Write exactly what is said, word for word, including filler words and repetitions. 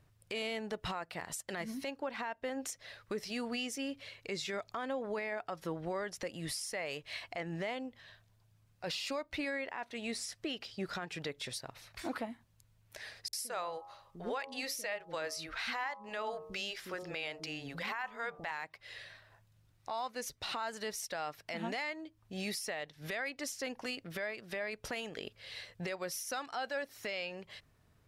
in the podcast. And mm-hmm. I think what happens with you, Weezy, is you're unaware of the words that you say. And then a short period after you speak, you contradict yourself. Okay. So what you said was you had no beef with Mandy. You had her back. All this positive stuff. And uh-huh. then you said very distinctly, very, very plainly, there was some other thing